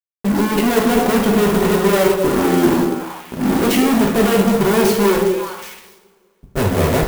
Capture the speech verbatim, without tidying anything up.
принимать наркотики, употреблять, очень много впадать в депрессию. Ага.